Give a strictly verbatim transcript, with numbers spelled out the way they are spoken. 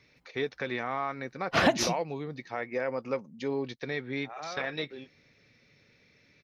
खेत खलिहान इतना अच्छा जी। जुड़ाव मूवी में दिखाया गया है, मतलब जो जितने भी हाँ सैनिक बिल्कुल